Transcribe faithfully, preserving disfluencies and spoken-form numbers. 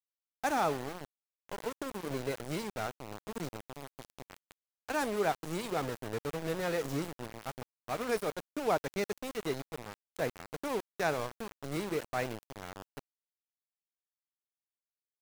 အဲ့ဒါကိုအုပ်ချုပ်သူအနေနဲ့အရေးယူတာဆိုရင်ဥပဒေနဲ့အဲ့ဒါမျိုးကအရေးယူရမယ်ဆိုရင်တော်တော်များများလည်းအရေးယူနေတာဘာလို့လဲဆိုတော့တချို့ကတကယ်တချင်းတည်းရေးပုံမှာစိုက်တချို့ကြတော့အရေးယူတဲ့အပိုင်းတွေ